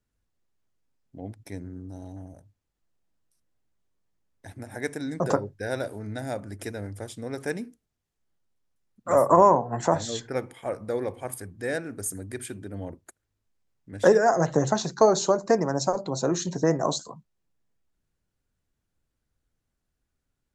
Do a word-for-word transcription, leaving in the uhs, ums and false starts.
ممكن آه، احنا الحاجات اللي انت أعتقد- قلتها لا قلناها قبل كده، ما ينفعش نقولها تاني. اه، بس آه، ما يعني انا قلت ينفعش. لك بحر... دولة بحرف الدال، بس ما تجيبش الدنمارك. ايه ده؟ ماشي. لا، ما انت ما ينفعش تكرر السؤال تاني، ما انا سالته ما سالوش انت تاني اصلا.